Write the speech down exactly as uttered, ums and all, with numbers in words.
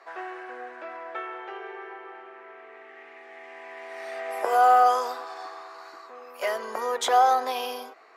我眼目着你